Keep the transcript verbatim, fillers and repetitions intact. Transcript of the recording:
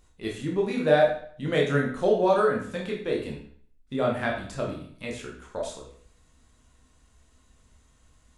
If you believe that, you may drink cold water and think it bacon, the unhappy Tubby answered crossly.